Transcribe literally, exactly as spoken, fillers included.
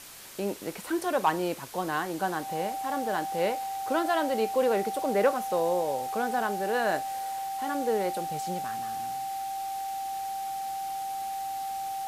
이렇게 상처를 많이 받거나 인간한테, 사람들한테 그런 사람들이 입꼬리가 이렇게 조금 내려갔어. 그런 사람들은 사람들의 좀 배신이 많아.